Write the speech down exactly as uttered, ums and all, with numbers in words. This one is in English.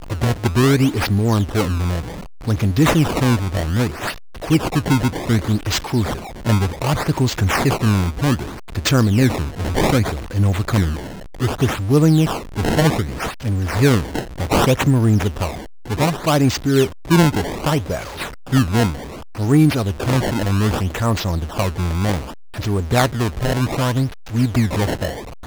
adaptability is more important than ever. When conditions change without notice, quick strategic thinking is crucial, and with obstacles consistently impending, determination is essential in overcoming them. It's this willingness, defensiveness, and resilience that sets Marines apart. Without fighting spirit, we don't just fight battles, we win them. Marines are the constant our nation counts on to fight the unknown, and through adaptable problem solving, we do just that.